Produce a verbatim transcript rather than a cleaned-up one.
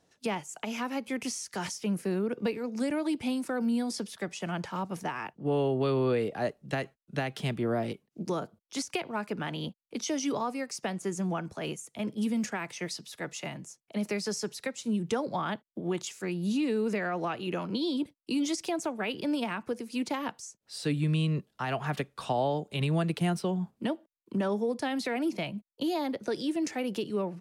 Yes, I have had your disgusting food, but you're literally paying for a meal subscription on top of that. Whoa, wait, wait, wait. I, that, that can't be right. Look, just get Rocket Money. It shows you all of your expenses in one place and even tracks your subscriptions. And if there's a subscription you don't want, which for you, there are a lot you don't need, you can just cancel right in the app with a few taps. So you mean I don't have to call anyone to cancel? Nope. No hold times or anything. And they'll even try to get you a